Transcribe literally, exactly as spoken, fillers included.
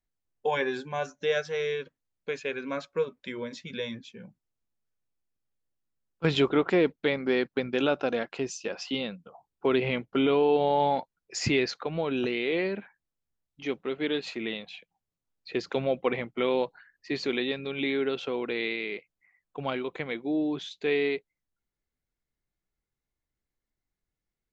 ¿O eres más de hacer, pues eres más productivo en silencio? Pues yo creo que depende, depende de la tarea que esté haciendo. Por ejemplo, si es como leer, yo prefiero el silencio. Si es como, por ejemplo, si estoy leyendo un libro sobre como algo que me guste,